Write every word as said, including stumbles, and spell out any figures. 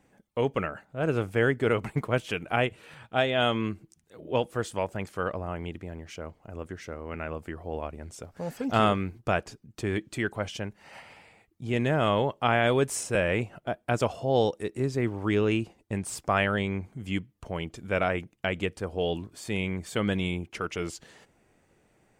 Opener. That is a very good opening question. I, I, um, well, first of all, thanks for allowing me to be on your show. I love your show and I love your whole audience. So, well, thank you. Um, but to, to your question, you know, I would say uh, as a whole, it is a really inspiring viewpoint that I, I get to hold, seeing so many churches